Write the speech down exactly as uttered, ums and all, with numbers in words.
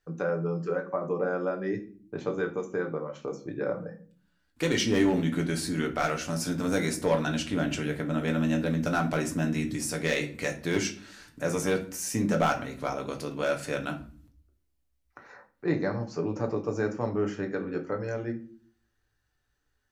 eldöntő Ecuador elleni, és azért azt érdemes lesz figyelni. Kevés ilyen jól működő szűrőpáros van szerintem az egész tornán, és kíváncsi vagyok ebben a véleményedre, mint a Nampalys Mendy Idrissa Gueye kettős. Ez azért szinte bármelyik válogatottba elférne. Igen, abszolút. Hát ott azért van bőséggel ugye Premier League